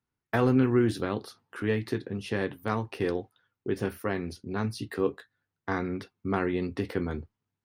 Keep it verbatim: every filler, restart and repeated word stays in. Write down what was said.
Eleanor Roosevelt created and shared Val-Kill with her friends Nancy Cook and Marion Dickerman.